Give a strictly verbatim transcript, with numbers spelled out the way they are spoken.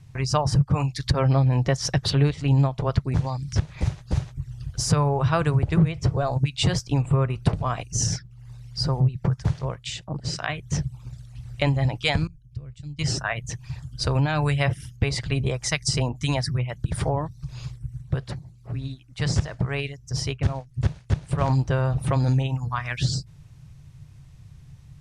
is also going to turn on, and that's absolutely not what we want. So how do we do it? Well, we just invert it twice. So we put a torch on the side, and then again a torch on this side. So now we have basically the exact same thing as we had before, but we just separated the signal from the from the main wires.